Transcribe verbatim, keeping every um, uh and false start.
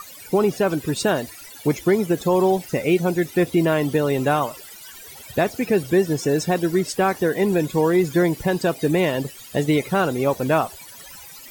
twenty-seven percent, which brings the total to eight hundred fifty-nine billion dollars. That's because businesses had to restock their inventories during pent-up demand as the economy opened up.